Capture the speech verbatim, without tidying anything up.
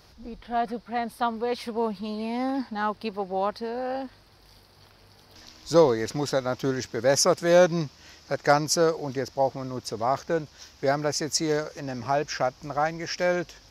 We try to plant some vegetable here. Now give a water. So, jetzt muss er natürlich bewässert werden, das Ganze. Und jetzt brauchen wir nur zu warten. Wir haben das jetzt hier in einem Halbschatten reingestellt.